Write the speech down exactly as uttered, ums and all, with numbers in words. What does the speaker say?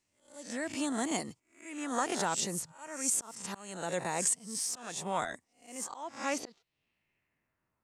like European linen, premium luggage options, buttery soft Italian leather bags, and so much more. And it's all priced at